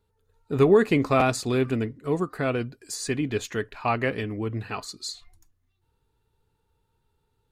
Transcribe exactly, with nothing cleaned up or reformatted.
The working class lived in the overcrowded city district Haga in wooden houses.